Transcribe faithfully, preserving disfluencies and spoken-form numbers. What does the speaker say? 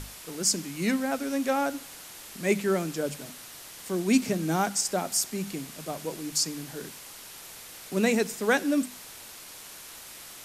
to listen to you rather than God, make your own judgment. For we cannot stop speaking about what we've seen and heard. When they had threatened them